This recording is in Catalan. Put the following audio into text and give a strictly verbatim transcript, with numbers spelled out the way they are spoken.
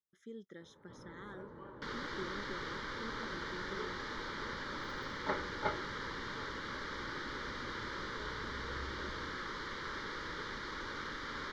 filtres passa alt, no podem veure el que recorre.